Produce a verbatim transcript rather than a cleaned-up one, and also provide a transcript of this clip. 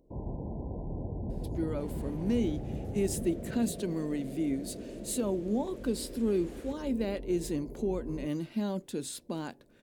Bureau for me is the customer reviews. So walk us through why that is important and how to spot